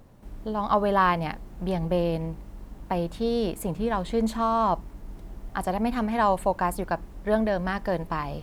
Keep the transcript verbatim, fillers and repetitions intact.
ลองเอาเวลาเนี่ยเบี่ยงเบนไปที่สิ่งที่เราชื่นชอบอาจจะได้ไม่ทำให้เราโฟกัสอยู่กับเรื่องเดิมมากเกินไป